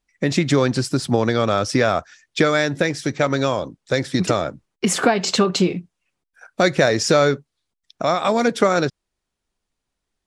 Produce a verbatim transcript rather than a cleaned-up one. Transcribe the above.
and she joins us this morning on R C R. Joanne, thanks for coming on. Thanks for your time. It's great to talk to you. Okay, so I, I want to try and